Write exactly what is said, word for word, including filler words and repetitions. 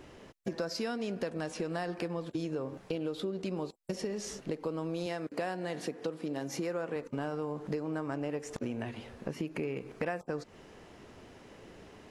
La situación internacional que hemos vivido en los últimos meses, la economía mexicana, el sector financiero ha reaccionado de una manera extraordinaria. Así que gracias a usted.